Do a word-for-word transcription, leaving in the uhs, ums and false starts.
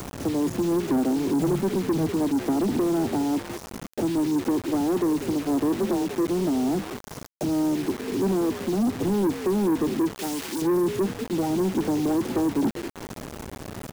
Pendakian barang informasi sudah di Paris Europe and then you get validation of whatever that's in there. And, you know, it's not really fair that this like, you're just wanting to go more further